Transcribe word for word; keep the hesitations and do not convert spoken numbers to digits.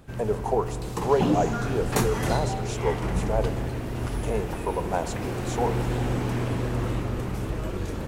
And of course, the great idea for their master stroke strategy came from a master sword.